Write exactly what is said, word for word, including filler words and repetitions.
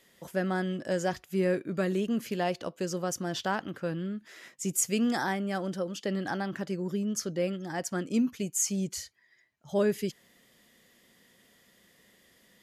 Auch wenn man äh, sagt, wir überlegen vielleicht, ob wir sowas mal starten können. Sie zwingen einen ja unter Umständen in anderen Kategorien zu denken, als man implizit häufig